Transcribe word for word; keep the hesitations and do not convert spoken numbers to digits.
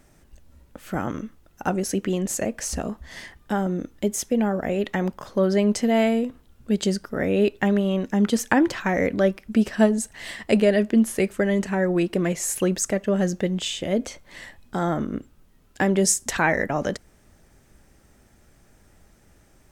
from obviously being sick. So um, it's been all right. I'm closing today, which is great. I mean, I'm just, I'm tired, like, because again, I've been sick for an entire week and my sleep schedule has been shit. Um, I'm just tired all the time.